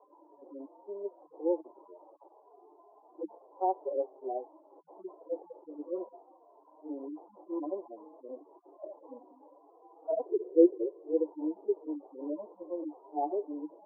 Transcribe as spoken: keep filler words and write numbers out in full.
und ziemlich groß mit Tafelfleisch, ziemlich groß und Gemeinsamkeit. Auch das Bild wurde vermutlich in neunzehnhunderttausend